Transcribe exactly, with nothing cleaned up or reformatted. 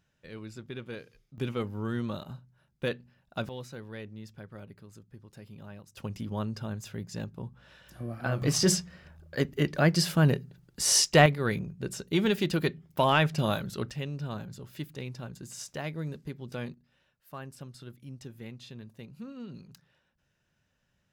It was a bit of a bit of a rumour, but I've also read newspaper articles of people taking I E L T S twenty-one times, for example. Oh, wow. Um, it's just, it, it. I just find it staggering that even if you took it five times or ten times or fifteen times, it's staggering that people don't find some sort of intervention and think, hmm,